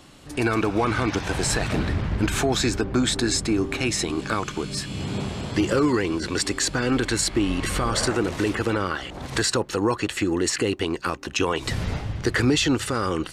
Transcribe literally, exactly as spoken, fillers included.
in under one hundredth of a second and forces the booster's steel casing outwards. The O-rings must expand at a speed faster than a blink of an eye to stop the rocket fuel escaping out the joint. The Commission found